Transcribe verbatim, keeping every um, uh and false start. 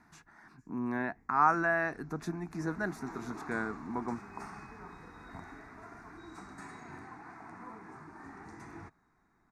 ale to czynniki zewnętrzne troszeczkę mogą...